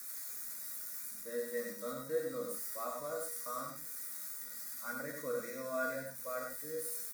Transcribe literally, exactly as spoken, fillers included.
Desde entonces los papas han, han recorrido varias partes